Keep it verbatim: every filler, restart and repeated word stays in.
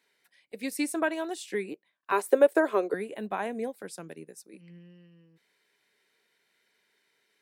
If you see somebody on the street, ask them if they're hungry and buy a meal for somebody this week. Mm.